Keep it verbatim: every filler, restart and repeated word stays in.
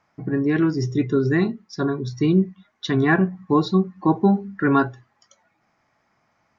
Comprendía los distritos de: San Agustín, Chañar, Pozo, Copo, Remate.